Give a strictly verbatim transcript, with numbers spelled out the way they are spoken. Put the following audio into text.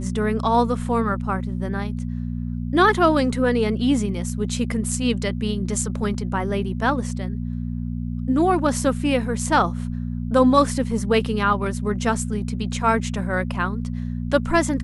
nights during all the former part of the night, not owing to any uneasiness which he conceived at being disappointed by Lady Bellaston, nor was Sophia herself, though most of his waking hours were justly to be charged to her account, the present